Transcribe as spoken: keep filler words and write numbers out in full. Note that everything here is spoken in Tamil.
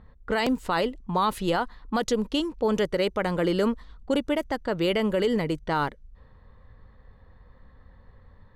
கிரைம் ஃபைல், மாஃபியா மற்றும் கிங் போன்ற திரைப்படங்களிலும் குறிப்பிடத்தக்க வேடங்களில் நடித்தார்.